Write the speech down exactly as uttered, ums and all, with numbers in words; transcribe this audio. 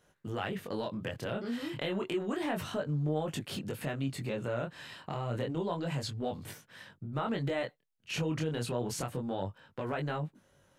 life a lot better, mm-hmm. and w it would have hurt more to keep the family together uh, that no longer has warmth. Mom and dad, children as well will suffer more. But right now,